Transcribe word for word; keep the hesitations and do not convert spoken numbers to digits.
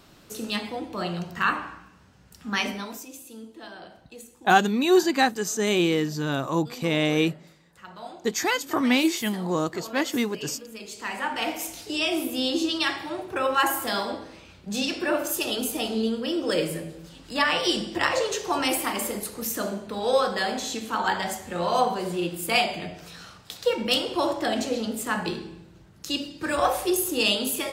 que me acompanham, tá? Mas não se sinta excluído. Uh, the music, I have to say, is uh, okay. The transformation look, especially with the os editais abertos que exigem a comprovação de proficiência em língua inglesa. E aí, pra gente começar essa discussão toda, antes de falar das provas e etcétera, o que é bem importante a gente saber? Que proficiência